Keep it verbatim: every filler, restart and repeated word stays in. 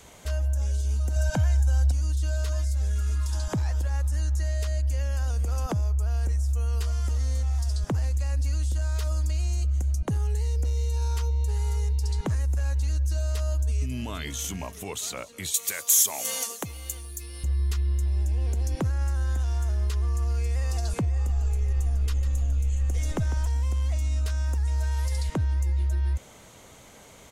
Mais uma força, Stetson.